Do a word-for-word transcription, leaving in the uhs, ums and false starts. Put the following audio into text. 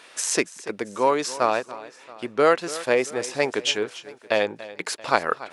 Sick at the gory sight, he buried his face in his handkerchief and expired.